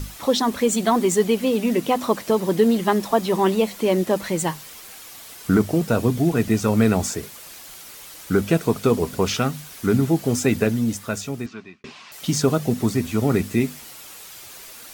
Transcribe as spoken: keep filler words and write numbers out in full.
prochain président des E D V élu le quatre octobre deux mille vingt-trois durant l'I F T M Top Reza. Le compte à rebours est désormais lancé. Le quatre octobre prochain, le nouveau conseil d'administration des E D V, qui sera composé durant l'été,